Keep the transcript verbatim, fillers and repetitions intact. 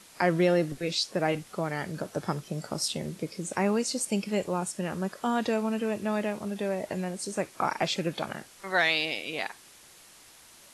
I really wish that I'd gone out and got the pumpkin costume, because I always just think of it last minute. I'm like, oh, do I want to do it? No, I don't want to do it. And then it's just like, oh, I should have done it. Right, yeah.